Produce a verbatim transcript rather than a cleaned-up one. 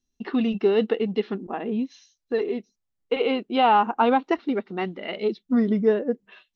equally good, but in different ways. So it's it, it yeah, I rec definitely recommend it. It's really good.